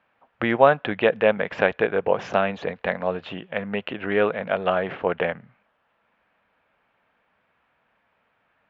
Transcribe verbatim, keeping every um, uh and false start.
We want to get them excited about science and technology and make it real and alive for them.